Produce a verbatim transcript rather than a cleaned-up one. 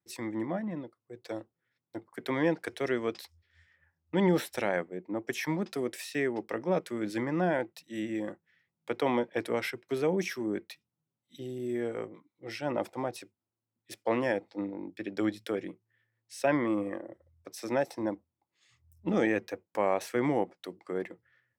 Обратим внимание на какой-то на какой-то момент, который вот, ну, не устраивает, но почему-то вот все его проглатывают, заминают, и потом э- эту ошибку заучивают, и э, уже на автомате исполняют м, перед аудиторией. Сами подсознательно, ну, я это по своему опыту говорю,